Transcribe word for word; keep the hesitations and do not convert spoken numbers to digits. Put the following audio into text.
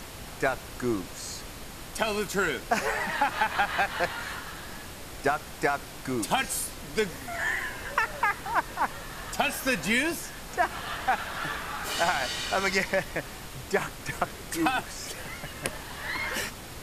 Duck goose. Tell the truth. Duck, duck, goose. Touch the... Touch the juice? All right, I'm again. Duck, duck, goose.